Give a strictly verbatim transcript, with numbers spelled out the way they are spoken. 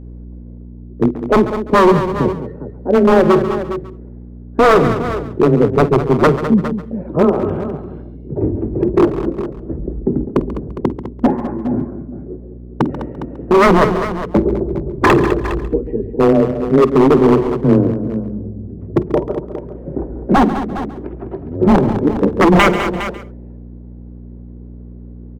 I don't know if it's... Oh, was it a better suggestion? Ah. Butcher's boy, make a little... Uh,